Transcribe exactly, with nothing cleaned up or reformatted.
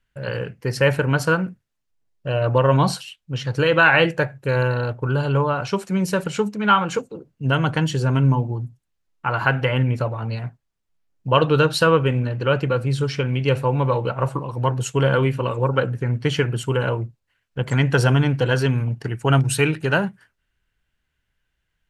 آه، تسافر مثلا بره مصر، مش هتلاقي بقى عيلتك آه، كلها اللي هو شفت مين سافر، شفت مين عمل، شفت ده ما كانش زمان موجود على حد علمي طبعا يعني. برضو ده بسبب ان دلوقتي بقى فيه سوشيال ميديا، فهم بقوا بيعرفوا الاخبار بسهولة قوي، فالاخبار بقت بتنتشر بسهولة قوي. لكن انت زمان انت لازم تليفون ابو سلك كده.